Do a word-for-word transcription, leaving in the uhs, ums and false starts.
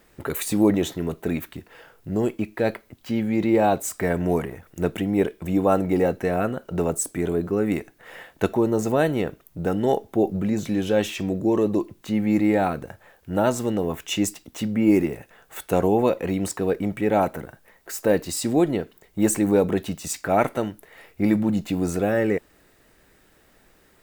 как в сегодняшнем отрывке, но и как Тивериадское море, например, в Евангелии от Иоанна, двадцать первой главе. Такое название дано по близлежащему городу Тивериада, названного в честь Тиберия, второго римского императора. Кстати, сегодня, если вы обратитесь к картам или будете в Израиле,